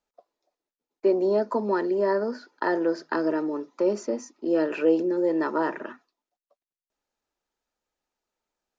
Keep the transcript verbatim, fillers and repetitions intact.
Tenía como aliados a los agramonteses y al reino de Navarra.